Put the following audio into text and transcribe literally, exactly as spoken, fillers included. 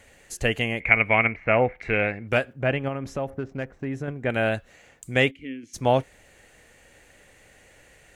taking it kind of on himself to bet betting on himself this next season, gonna make his small